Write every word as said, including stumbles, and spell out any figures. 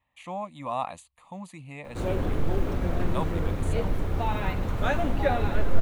Sure, you are as cozy here as you. No, keep it yourself. It's fine. I don't care.